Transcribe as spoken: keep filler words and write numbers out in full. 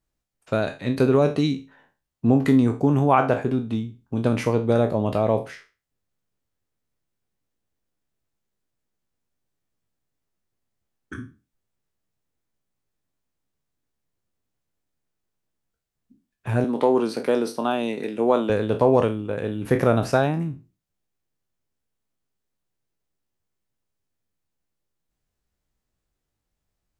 فانت دلوقتي ممكن يكون هو عدى الحدود دي وانت مش واخد بالك او ما تعرفش. هل مطور الذكاء الاصطناعي اللي هو اللي اللي طور ال- الفكرة نفسها يعني؟